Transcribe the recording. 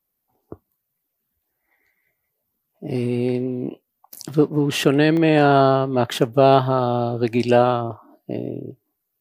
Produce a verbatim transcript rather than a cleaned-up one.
והוא שונה מה, מהקשבה הרגילה